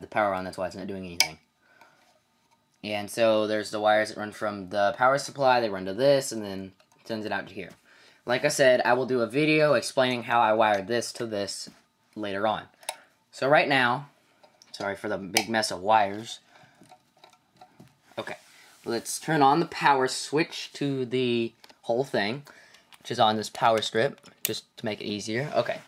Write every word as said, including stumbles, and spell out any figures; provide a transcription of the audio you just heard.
the power on, that's why it's not doing anything. And so there's the wires that run from the power supply, they run to this, and then sends it out to here. Like I said, I will do a video explaining how I wired this to this later on. So right now, sorry for the big mess of wires. Okay, let's turn on the power switch to the whole thing, which is on this power strip, just to make it easier. Okay,